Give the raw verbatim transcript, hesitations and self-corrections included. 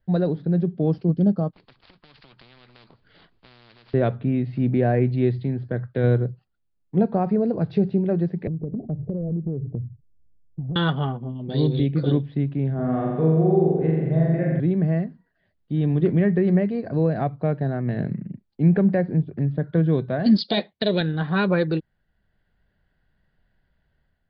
मतलब उसके अंदर जो पोस्ट होती है ना, काफी पोस्ट होती है, मतलब जैसे आपकी सीबीआई, जीएसटी इंस्पेक्टर, मतलब काफी मतलब अच्छी अच्छी, मतलब जैसे क्या कहते हैं ना, अफसर वाली पोस्ट है। हाँ हाँ हाँ भाई ग्रुप बी की, बिल्कुल। ग्रुप सी की, हाँ। तो वो एक है, मेरा ड्रीम है कि मुझे, मेरा ड्रीम है कि वो आपका क्या नाम है, इनकम टैक्स इंस्पेक्टर जो होता है। इंस्पेक्टर बनना, हाँ भाई बिल्कुल।